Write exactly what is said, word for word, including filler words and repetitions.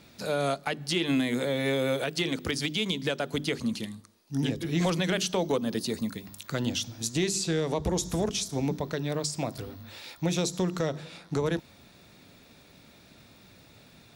отдельных, отдельных произведений для такой техники? Нет. Их... Можно играть что угодно этой техникой? Конечно. Здесь вопрос творчества мы пока не рассматриваем. Мы сейчас только говорим...